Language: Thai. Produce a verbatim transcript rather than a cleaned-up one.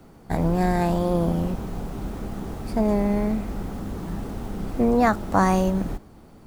อันไงฉันฉันอยากไป